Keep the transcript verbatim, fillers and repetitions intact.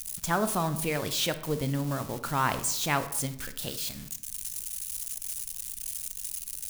The telephone fairly shook with innumerable cries, shouts, imprecations.